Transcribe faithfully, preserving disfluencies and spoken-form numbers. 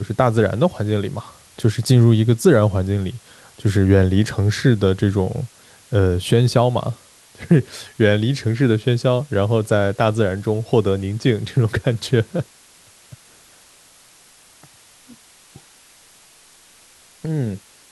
就是大自然的环境里嘛，就是进入一个自然环境里，就是远离城市的这种呃喧嚣嘛，就是远离城市的喧嚣，然后在大自然中获得宁静，这种感觉。嗯。